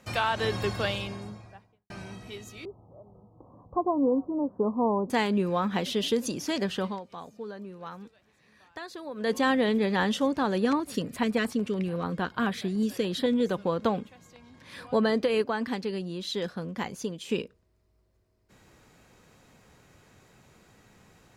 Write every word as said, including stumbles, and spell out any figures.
guarded the queen back in his youth. 他在年轻的时候，在女王还是十几岁的时候保护了女王。当时我们的家人仍然收到了邀请，参加庆祝女王的二十一岁生日的活动。我们对观看这个仪式很感兴趣。